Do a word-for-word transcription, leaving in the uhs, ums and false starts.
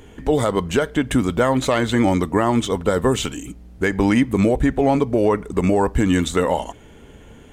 People have objected to the downsizing on the grounds of diversity. They believe the more people on the board, the more opinions there are.